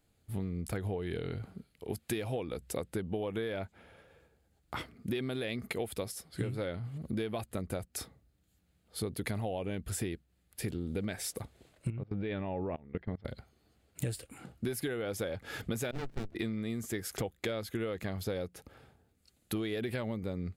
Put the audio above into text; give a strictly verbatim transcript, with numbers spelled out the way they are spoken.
från Tag Heuer åt det hållet. Att det både är det är med länk oftast, ska jag säga. Det är vattentätt. Så att du kan ha den i princip till det mesta. Mm. Alltså det är en allrounder kan man säga. Just det. Det skulle jag vilja säga. Men sen en instegsklocka skulle jag kanske säga att då är det kanske inte en